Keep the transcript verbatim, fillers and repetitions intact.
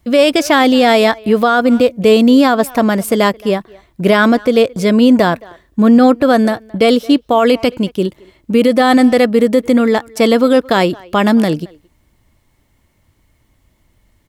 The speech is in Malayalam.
വിവേകശാലിയായ യുവാവിന്റെ ദയനീയാവസ്ഥ മനസ്സിലാക്കിയ ഗ്രാമത്തിലെ ജമീന്ദാർ മുന്നോട്ടുവന്ന് ഡൽഹി പോളിടെക്നിക്കിൽ ബിരുദാനന്തര ബിരുദത്തിനുള്ള ചെലവുകൾക്കായി പണം നൽകി.